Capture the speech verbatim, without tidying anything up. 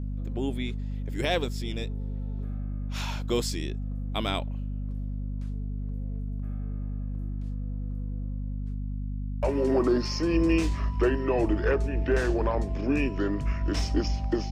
the movie. If you haven't seen it, go see it. I'm out. When they see me, they know that every day when I'm breathing, it's, it's, it's